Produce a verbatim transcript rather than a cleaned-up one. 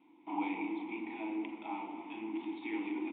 ways because, um, and sincerely with